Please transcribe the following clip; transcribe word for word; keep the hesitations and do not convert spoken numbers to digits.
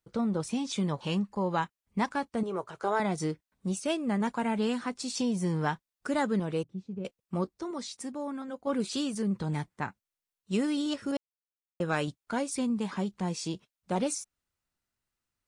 ほとんど選手の変更はなかったにもかかわらず、にせんななからゼロはちシーズンは、クラブの歴史で最も失望の残るシーズンとなった。ユーイーエフエー はいっかい戦で敗退し、ダレス